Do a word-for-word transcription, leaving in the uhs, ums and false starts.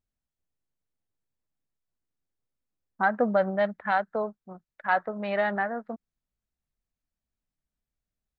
हाँ तो बंदर था तो था तो मेरा ना, तो तुम।